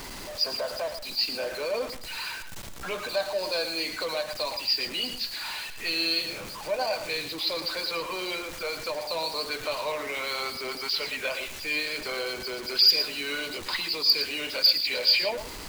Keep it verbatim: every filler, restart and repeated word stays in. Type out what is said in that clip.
cette attaque d'une synagogue, le, la condamner comme acte antisémite. Et voilà, mais nous sommes très heureux de, d'entendre des paroles de, de solidarité, de, de, de sérieux, de prise au sérieux de la situation.